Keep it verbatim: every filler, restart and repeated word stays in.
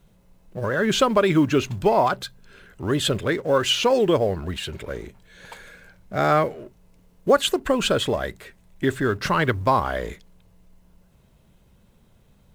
Or are you somebody who just bought recently or sold a home recently? Uh, what's the process like if you're trying to buy?